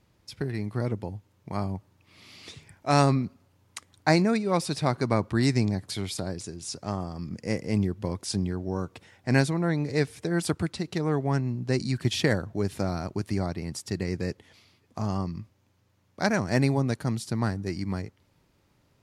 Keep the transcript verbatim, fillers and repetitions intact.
It's pretty incredible. Wow. Um, I know you also talk about breathing exercises um, in your books and your work, and I was wondering if there's a particular one that you could share with uh, with the audience today that, um, I don't know, anyone that comes to mind that you might